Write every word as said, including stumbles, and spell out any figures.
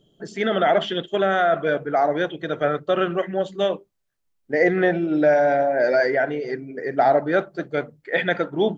سينا ما نعرفش ندخلها ب- بالعربيات وكده، فنضطر نروح مواصلات. لان ال يعني ال- العربيات ك- احنا كجروب